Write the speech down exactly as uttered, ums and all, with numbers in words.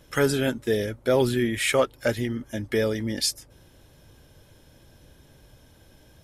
President there, Belzu shot at him and barely missed.